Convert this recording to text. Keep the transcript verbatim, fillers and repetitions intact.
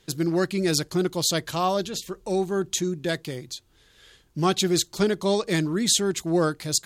has been working as a clinical psychologist for over two decades. Much of his clinical and research work has